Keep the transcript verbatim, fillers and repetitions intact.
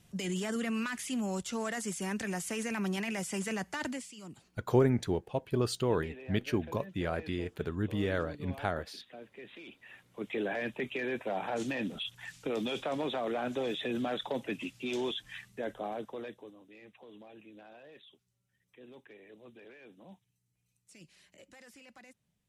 de día duren máximo ocho horas y sea entre las seis de la mañana y las seis de la tarde, ¿sí o no? According to a popular story, Mitchell got the idea for the Riviera in Paris. Porque la gente quiere trabajar menos, pero no estamos hablando de ser más competitivos, de acabar con la economía informal ni nada de eso, que es lo que debemos de ver, ¿no? Sí, pero si le parece...